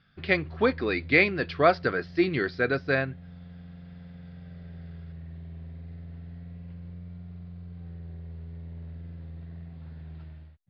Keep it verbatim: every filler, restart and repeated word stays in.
can quickly gain the trust of a senior citizen.